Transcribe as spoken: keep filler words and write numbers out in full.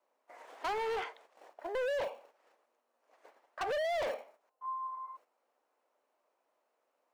아, 감독님! 감독님!